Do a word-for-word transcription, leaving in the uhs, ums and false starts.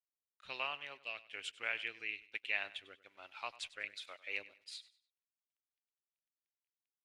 Colonial doctors gradually began to recommend hot springs for ailments.